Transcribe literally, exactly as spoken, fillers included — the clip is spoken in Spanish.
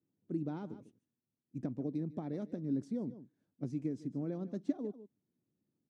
privados y tampoco tienen pareo hasta en elección. Así que si tú no levantas chavo,